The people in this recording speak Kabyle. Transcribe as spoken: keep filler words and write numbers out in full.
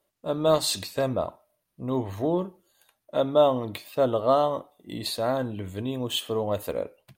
Ama seg tama n ugbur ama deg talɣa yesɛan lebni usefru atrar.